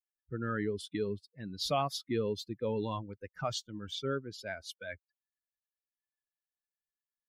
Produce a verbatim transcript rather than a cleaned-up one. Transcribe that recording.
entrepreneurial skills and the soft skills that go along with the customer service aspect.